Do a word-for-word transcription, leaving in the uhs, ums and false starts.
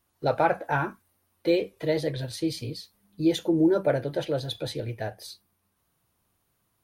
La part A té tres exercicis i és comuna per a totes les especialitats.